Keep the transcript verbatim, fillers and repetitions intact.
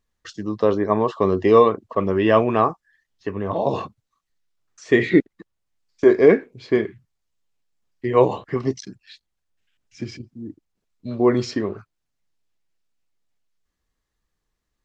prostitutas, digamos, cuando el tío, cuando veía una, se ponía, oh, sí, sí, ¿eh? Sí, y oh, qué pecho. Sí, sí, sí. Buenísimo.